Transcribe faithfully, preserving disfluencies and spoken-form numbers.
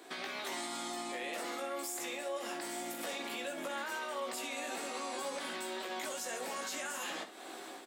And I'm still thinking about you, 'cause I want you.